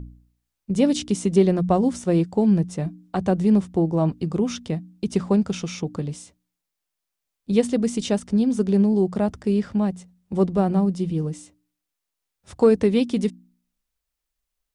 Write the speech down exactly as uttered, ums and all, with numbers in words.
Девочки сидели на полу в своей комнате, отодвинув по углам игрушки, и тихонько шушукались. Если бы сейчас к ним заглянула украдкой их мать, вот бы она удивилась. В кои-то веки дев...